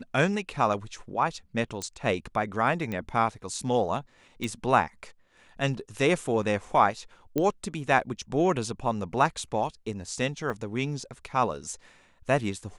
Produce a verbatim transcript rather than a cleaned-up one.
The only colour which white metals take by grinding their particles smaller is black, and therefore their white ought to be that which borders upon the black spot in the centre of the rings of colours, that is, the